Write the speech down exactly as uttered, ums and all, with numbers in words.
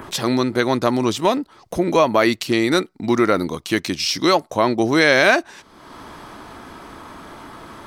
장문 백 원, 단문 오십 원, 콩과 마이케이는 무료라는 거 기억해 주시고요. 광고 후에